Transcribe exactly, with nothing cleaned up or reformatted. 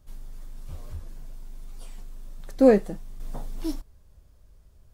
Кто это?